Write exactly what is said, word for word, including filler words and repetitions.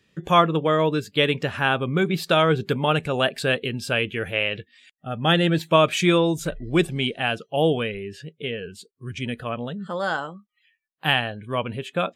part of the world is getting to have a movie star as a demonic Alexa inside your head. Uh, my name is Bob Shields. With me, as always, is Regina Connelly. Hello. And Robin Hitchcock.